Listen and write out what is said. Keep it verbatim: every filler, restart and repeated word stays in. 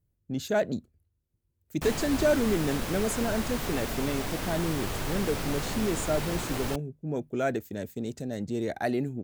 Nishaɗi. Fitaccen jarumin nan na masana'antar fina-finai ta Kannywood wanda kuma shi ne sabon shugaban hukumar kula da fina-finai ta Najeriya Ali Nuhu